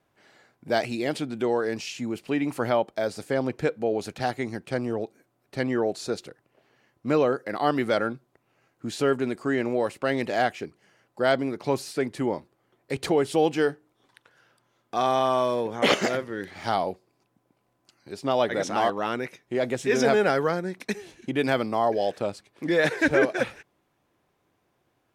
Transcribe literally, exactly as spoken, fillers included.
that he answered the door and she was pleading for help as the family pit bull was attacking her ten-year-old sister. Miller, an Army veteran who served in the Korean War, sprang into action, grabbing the closest thing to him, a toy soldier. Oh, how clever. How? It's not like I that. Guess nar- ironic. Yeah, I guess he Isn't didn't have, it ironic? He didn't have a narwhal tusk. Yeah. So,